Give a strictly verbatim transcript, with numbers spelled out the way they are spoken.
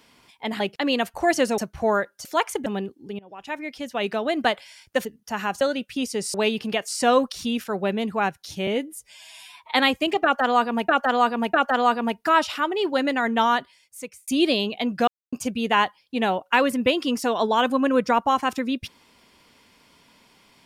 And like, I mean, of course, there's a support flexibility when, you know, watch over your kids while you go in, but the to have facility piece is a way you can get so key for women who have kids. And I think about that a lot. I'm like, about that a lot. I'm like, about that a lot. I'm like, gosh, how many women are not succeeding and going to be that, you know, I was in banking. So a lot of women would drop off after V P.